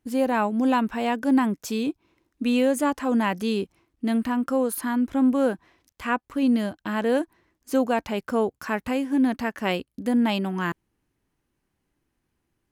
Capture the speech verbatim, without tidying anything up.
जेराव मुलाम्फाया गोनांथि, बेयो जाथावना दि नोंथांखौ सानफ्रोमबो थाब फैनो आरो जौगाथायखौ खारथाइ होनो थाखाय दोननाय नङा।